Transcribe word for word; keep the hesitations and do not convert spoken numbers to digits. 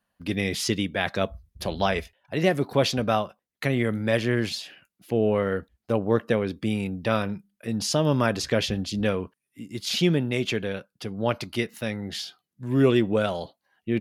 getting a city back up to life. I did have a question about kind of your measures for the work that was being done. In some of my discussions, you know, it's human nature to to want to get things really well. You're